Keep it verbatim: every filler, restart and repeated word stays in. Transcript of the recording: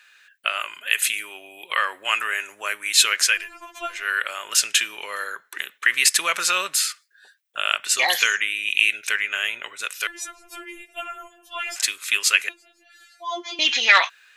Um, if you are wondering why we so excited, pleasure, uh, listen to our previous two episodes, uh, episode yes. thirty-eight and thirty-nine, or was that thirty? Two feels like it. Need to hear